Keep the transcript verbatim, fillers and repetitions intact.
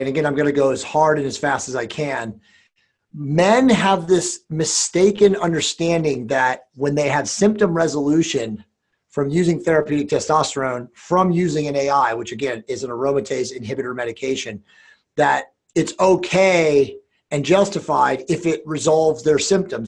and again, I'm going to go as hard and as fast as I can. Men have this mistaken understanding that when they have symptom resolution from using therapeutic testosterone, from using an A I, which again is an aromatase inhibitor medication, that it's okay and justified if it resolves their symptoms.